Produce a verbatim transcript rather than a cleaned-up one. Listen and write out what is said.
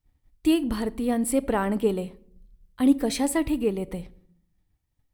कित्येक भारतीयांचे प्राण गेले आणि कशासाठी गेले ते